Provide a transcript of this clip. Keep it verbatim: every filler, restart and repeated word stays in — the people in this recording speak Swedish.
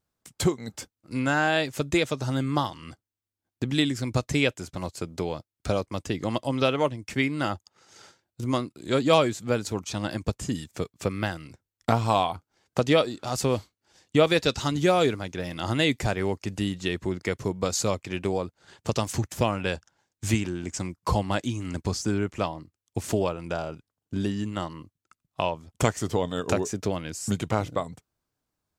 tungt. Nej, för det är för att han är man. Det blir liksom patetiskt på något sätt då, per automatik. Om, om det hade varit en kvinna... Man, jag, jag har ju väldigt svårt att känna empati för, för män. Aha. För att jag, alltså... Jag vet ju att han gör ju de här grejerna. Han är ju karaoke-D J på olika pubbar, söker idol. För att han fortfarande vill liksom komma in på Stureplan och få den där linan av Taxi Tony och Taxi Tonys Micke Persbrandt.